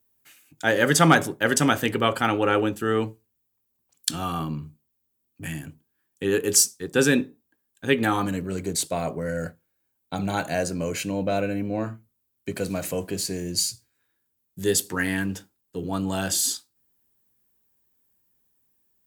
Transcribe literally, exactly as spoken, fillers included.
I, every time I every time I think about kind of what I went through, um, man, it, it's it doesn't. I think now I'm in a really good spot where I'm not as emotional about it anymore because my focus is this brand, the one less